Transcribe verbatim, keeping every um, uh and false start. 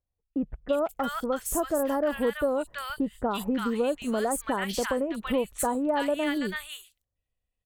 इतकं अस्वस्थ करणारं होतं की काही दिवस मला शांतपणे झोपताही आलं नाही.